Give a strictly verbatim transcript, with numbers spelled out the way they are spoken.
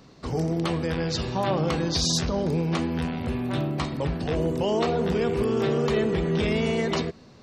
Cold and as hard as stone, my poor boy whimpered and began to